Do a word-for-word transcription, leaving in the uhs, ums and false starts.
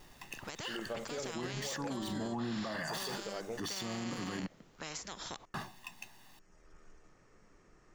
Le vainqueur est le dragon. But it's not hot.